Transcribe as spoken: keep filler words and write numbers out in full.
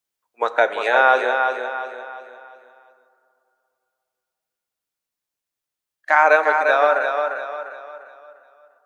uma caminhada. Caramba, que da hora.